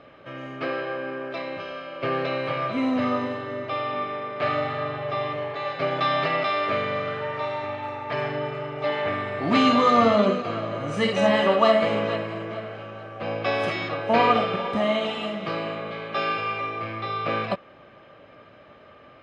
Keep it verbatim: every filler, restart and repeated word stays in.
Zigzag away through all of the pain.